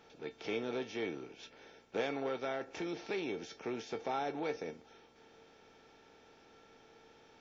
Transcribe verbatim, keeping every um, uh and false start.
the King of the Jews. Then were there two thieves crucified with him,